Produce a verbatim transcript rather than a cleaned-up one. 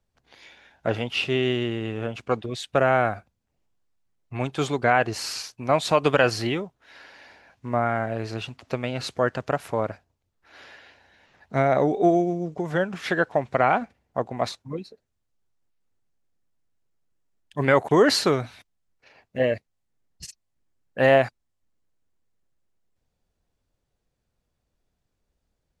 A gente, a gente produz para muitos lugares, não só do Brasil, mas a gente também exporta para fora. Ah, o, o governo chega a comprar algumas coisas. O meu curso? É, é,